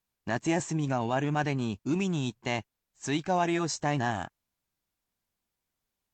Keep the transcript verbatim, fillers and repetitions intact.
夏休みが終わるまでに海に行って、スイカ割りをしたいな。